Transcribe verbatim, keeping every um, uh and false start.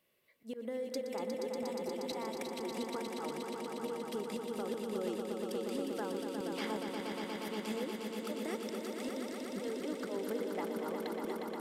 Nhiều nơi trên cả nước đã diễn ra các kỳ thi quan trọng như kỳ thi vào lớp mười, kỳ thi vào lớp mười hai. Vì thế, công tác thi đều yêu cầu phải được đảm bảo